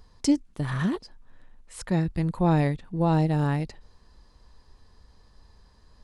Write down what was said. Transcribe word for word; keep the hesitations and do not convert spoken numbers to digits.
"Did that?" Scrap inquired, wide-eyed.